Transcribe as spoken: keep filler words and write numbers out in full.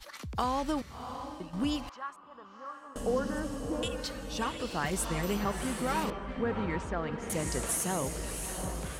all the we just hit a million orders. Shopify's there to help you grow. Whether you're selling scented soap